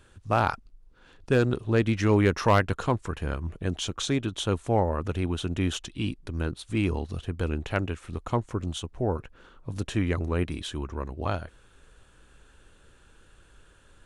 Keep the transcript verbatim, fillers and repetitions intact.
that. Then Lady Julia tried to comfort him, and succeeded so far that he was induced to eat the minced veal that had been intended for the comfort and support of the two young ladies who had run away.